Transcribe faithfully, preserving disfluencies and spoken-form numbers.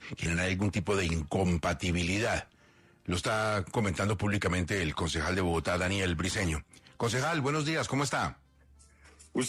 generar algún tipo de incompatibilidad. Lo está comentando públicamente el concejal de Bogotá, Daniel Briceño. Concejal, buenos días, ¿cómo está?